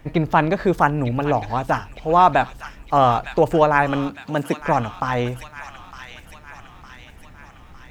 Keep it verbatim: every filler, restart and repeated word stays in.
กินฟันก็คือฟันหนูมันหลอจ้ะเพราะว่าแบบเอ่อตัวฟลูออไรด์มันมันสึกกร่อนออกไป